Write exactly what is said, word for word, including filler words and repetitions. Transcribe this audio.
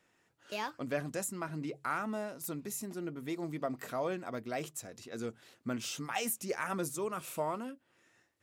Ja. Und währenddessen machen die Arme so ein bisschen so eine Bewegung wie beim Kraulen, aber gleichzeitig. Also man schmeißt die Arme so nach vorne,